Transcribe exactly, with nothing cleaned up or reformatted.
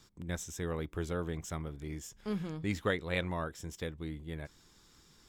necessarily preserving some of these mm-hmm. these great landmarks. Instead, we, you know,